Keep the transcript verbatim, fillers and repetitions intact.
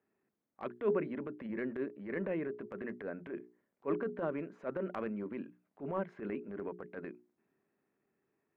October இருபத்தி இரண்டு இரண்டாயிரத்து பதினெட்டு அன்று கொல்கத்தாவின் சதர்ன் அவென்யூவில் குமார் சிலை நிறுவப்பட்டது.